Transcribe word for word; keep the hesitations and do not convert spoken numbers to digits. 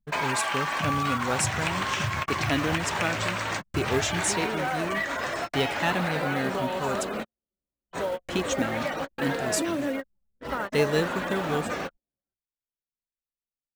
There's forthcoming in West Branch, The Tenderness Project, The Ocean State Review, the Academy of American Poets, Peachman, and elsewhere. They live with their wolf